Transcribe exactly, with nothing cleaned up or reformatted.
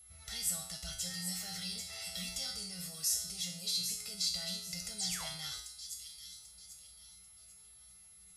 Présente à partir du neuf avril, Ritter des Nevos, déjeuner chez Wittgenstein de Thomas Bernhard.